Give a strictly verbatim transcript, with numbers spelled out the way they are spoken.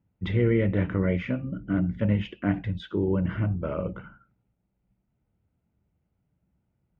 interior decoration, and finished acting school in Hamburg.